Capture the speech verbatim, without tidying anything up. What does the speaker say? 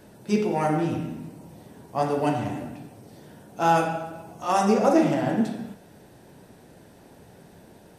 People are mean, on the one hand. Uh, on the other hand,